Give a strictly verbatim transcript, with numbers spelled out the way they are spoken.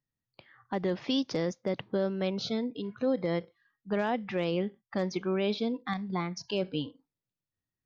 Other features that were mentioned included guardrail configuration and landscaping.